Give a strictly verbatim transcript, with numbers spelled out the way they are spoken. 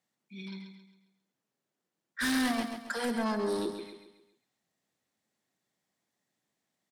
えー、はい、北海道に